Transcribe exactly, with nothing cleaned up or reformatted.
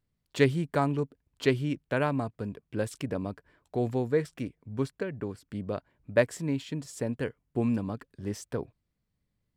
ꯆꯍꯤ ꯀꯥꯡꯂꯨꯞ ꯆꯍꯤ ꯇꯔꯥꯃꯥꯄꯟ ꯄ꯭ꯂꯁꯀꯤꯗꯃꯛ ꯀꯣꯚꯣꯚꯦꯛꯁꯀꯤ ꯕꯨꯁꯇꯔ ꯗꯣꯁ ꯄꯤꯕ ꯚꯦꯛꯁꯤꯅꯦꯁꯟ ꯁꯦꯟꯇꯔ ꯄꯨꯝꯅꯃꯛ ꯂꯤꯁꯠ ꯇꯧ꯫